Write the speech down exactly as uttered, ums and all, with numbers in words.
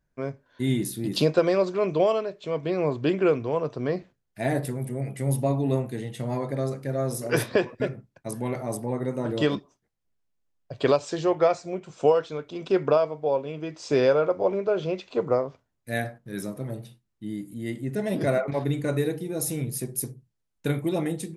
né? Isso, E isso. tinha também umas grandonas, né? Tinha uma bem, umas bem grandona também. É, tinha, um, tinha, um- tinha uns bagulão que a gente chamava que eram as, que era as, as, bola, as bola, as bola Porque grandalhona. aquela, se jogasse muito forte, né? Quem quebrava a bolinha, em vez de ser ela, era a bolinha da gente que quebrava. É, exatamente. E, e, e também, cara, era uma brincadeira que, assim, você, você tranquilamente